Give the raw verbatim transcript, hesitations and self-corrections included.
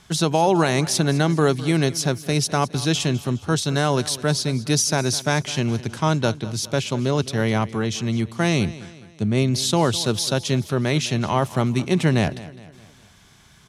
of all ranks and a number of units have faced opposition from personnel expressing dissatisfaction with the conduct of the special military operation in Ukraine. The main source of such information are from the internet.